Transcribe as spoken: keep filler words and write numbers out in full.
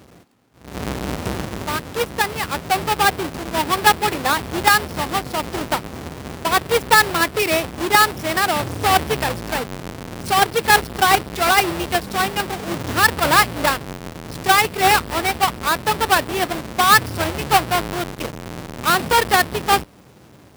पाकिस्तानी आतंकवादी महंगा पड़ा ईरान सह शत्रुता। पाकिस्तान माटी रे ईरान सेनार सर्जिकल स्ट्राइक सर्जिकल स्ट्राइक चलाई निज सैन्य को उद्धार कला ईरान। स्ट्राइक रे अनेक आतंकवादी एवं पाक सैनिकों मृत्यु। आंतर्जातिक